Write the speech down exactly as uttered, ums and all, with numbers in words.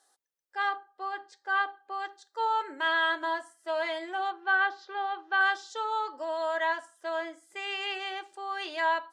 Kapocs, kapocs, kománasszony, lovas, lovas, sógorasszony, szél fújja